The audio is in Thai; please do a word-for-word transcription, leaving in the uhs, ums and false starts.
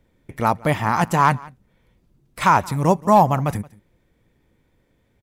กลับไปหาอาจารย์ข้าจึงรบร่อมันมาถึง